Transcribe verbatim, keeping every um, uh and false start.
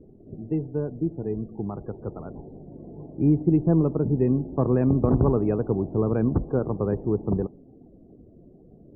des de diferents comarques catalanes. I si li sembla, president, parlem doncs de la diada que avui celebrem, que repeteixo és també la...